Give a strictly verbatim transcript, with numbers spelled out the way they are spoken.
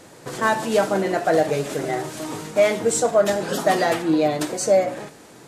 Happy ako na napalagay ko na. Kaya gusto ko nang kita lagi yan. Kasi